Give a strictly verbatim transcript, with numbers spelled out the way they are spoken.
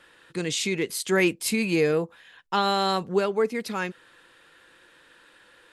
going to shoot it straight to you. Uh, well worth your time.